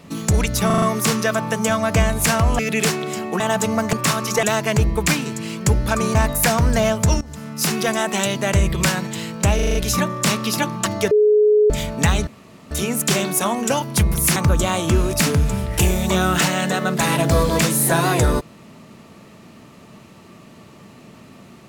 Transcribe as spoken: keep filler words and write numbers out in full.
우리 처음 손잡았던 영화관 성 으르르 올라라 백만큼 터지자 나가니 꼬리 도파민 악성 내일 우 심장아 달달해 그만 달기 싫어 달기 싫어 아껴 나인틴스 감성 럽주 부산 거야 유주 그녀 하나만 바라보고 있어요